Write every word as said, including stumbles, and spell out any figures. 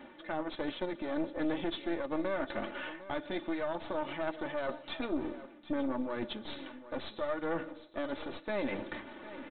conversation again in the history of America. I think we also have to have two minimum wages, a starter and a sustaining.